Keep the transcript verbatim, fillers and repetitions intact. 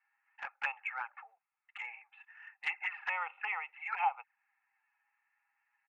have been dreadful games. Is, is there a theory? Do you have a